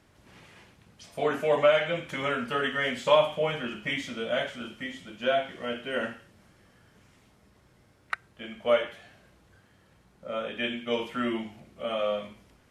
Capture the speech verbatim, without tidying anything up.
forty-four Magnum, two hundred thirty grain soft point. There's a piece of the, actually there's a piece of the jacket right there. Didn't quite, uh, it didn't go through um,